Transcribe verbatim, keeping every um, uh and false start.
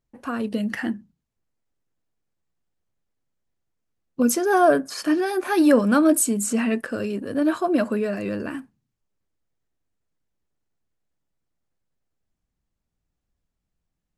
怕一边看。我记得反正它有那么几集还是可以的，但是后面会越来越烂。